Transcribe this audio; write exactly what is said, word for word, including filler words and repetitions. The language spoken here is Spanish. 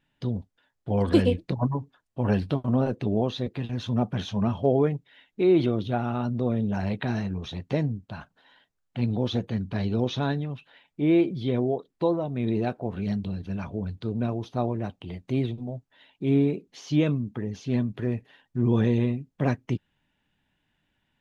Tú, por el tono, por el tono de tu voz, sé que eres una persona joven y yo ya ando en la década de los setenta. Tengo setenta y dos años y llevo toda mi vida corriendo desde la juventud. Me ha gustado el atletismo y siempre, siempre lo he practicado